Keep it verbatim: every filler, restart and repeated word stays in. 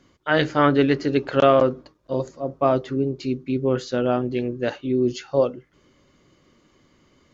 I found a little crowd of about twenty people surrounding the huge hall.